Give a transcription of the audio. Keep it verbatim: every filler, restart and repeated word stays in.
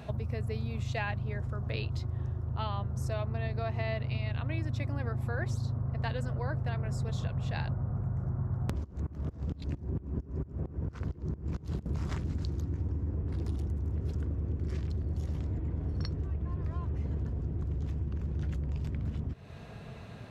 because they use shad here for bait. Um, so I'm gonna go ahead and I'm gonna use a chicken liver first. If that doesn't work, then I'm gonna switch it up to shad.